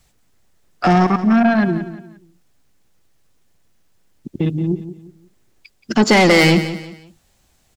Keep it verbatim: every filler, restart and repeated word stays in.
อ๋ออืมเข้าใจเลย